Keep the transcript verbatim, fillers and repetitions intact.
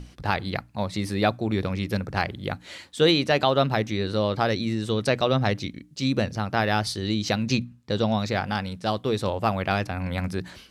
不太一样哦。其实要顾虑的东西真的不太一样，所以在高端排局的时候，他的意思是说，在高端排局基本上大家实力相近的状况下，那你知道对手的范围大概长什么样子，